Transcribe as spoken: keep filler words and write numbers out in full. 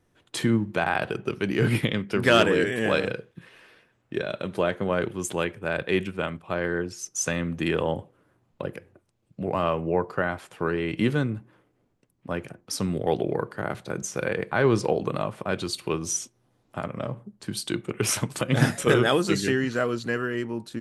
too bad at the video game to Got really it, play yeah. it. Yeah, and Black and White was like that. Age of Empires, same deal. Like uh, Warcraft three, even like some World of Warcraft, I'd say. I was old enough. I just was, I don't know, too stupid or something. And that was a series I was never able to